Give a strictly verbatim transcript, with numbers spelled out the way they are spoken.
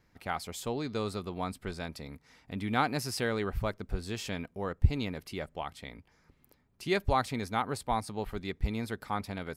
podcasts are solely those of the ones presenting and do not necessarily reflect the position or opinion of T F Blockchain. T F Blockchain is not responsible for the opinions or content of its